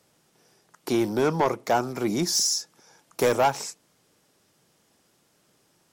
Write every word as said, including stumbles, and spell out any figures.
Gyn Morgan Rees, Gerallt